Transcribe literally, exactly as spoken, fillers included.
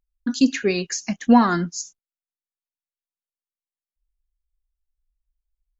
monkey tricks at once.